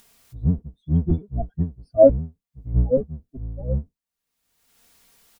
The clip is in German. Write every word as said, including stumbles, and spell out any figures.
Sind die Züge nach Hildesheim, die Neu- und Neu-